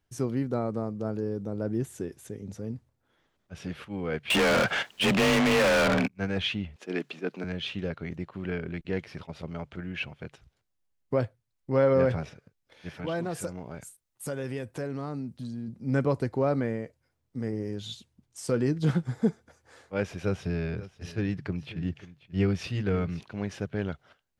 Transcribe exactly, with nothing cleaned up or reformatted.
survivre dans, dans, dans le, dans l'abysse, c'est, c'est insane. Ah, c'est fou, ouais. Puis euh, j'ai bien aimé euh, Nanashi, c'est l'épisode Nanashi, là, quand il découvre le, le gars qui s'est transformé en peluche, en fait. Ouais, ouais, ouais, ouais. Enfin, enfin, ouais, non, ça, vraiment, ouais. ça devient tellement du, n'importe quoi, mais, mais j- solide. Genre. Ouais, c'est ça, c'est c'est solide, comme tu dis. Il y a aussi le... Comment il s'appelle?